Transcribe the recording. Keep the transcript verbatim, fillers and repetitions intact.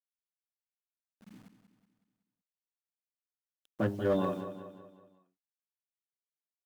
Spagnolo.